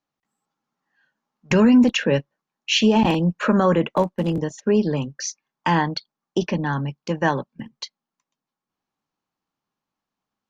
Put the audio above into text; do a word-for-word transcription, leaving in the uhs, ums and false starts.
During the trip, Chiang promoted opening the three links and economic development.